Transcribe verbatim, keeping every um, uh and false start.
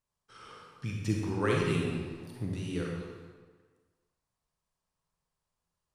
be degrading the uh,